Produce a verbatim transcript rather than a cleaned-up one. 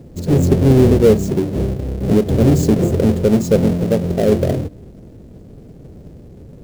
to Sydney University on the twenty-sixth and twenty-seventh of October.